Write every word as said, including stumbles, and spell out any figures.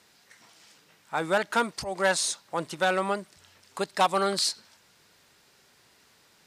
I welcome progress on development, good governance,